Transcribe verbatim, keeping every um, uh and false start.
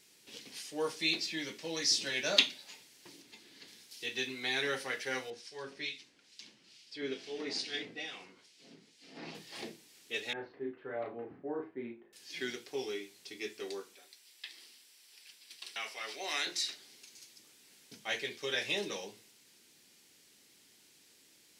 four feet through the pulley straight up. It didn't matter if I traveled four feet through the pulley straight down. It has to travel four feet through the pulley to get the work done. Now if I want, I can put a handle